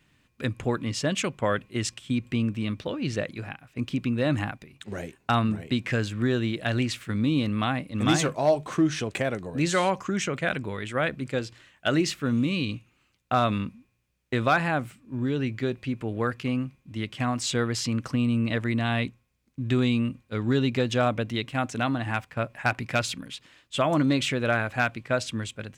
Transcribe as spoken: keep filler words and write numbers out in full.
important, essential part is keeping the employees that you have and keeping them happy. Right. Um, right. Because really, at least for me, in my in and my these are all crucial categories. These are all crucial categories, right? Because at least for me, um, if I have really good people working, the accounts, servicing, cleaning every night, doing a really good job at the accounts, and I'm going to have cu- happy customers. So I want to make sure that I have happy customers, but at the